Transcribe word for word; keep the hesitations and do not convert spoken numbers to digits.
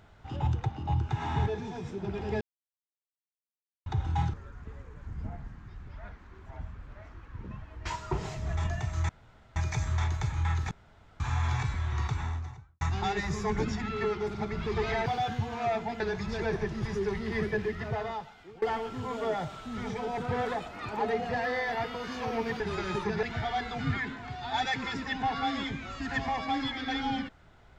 Allez, semble-t-il que notre ami Téléga, voilà pour rendre l'habitude à cette piste qui est celle de Kipava. On la retrouve toujours en pôle avec derrière, attention, on est c'est bien Cravate non plus. À la queue Stéphane Fanny, Stéphane Fanny, le maillot.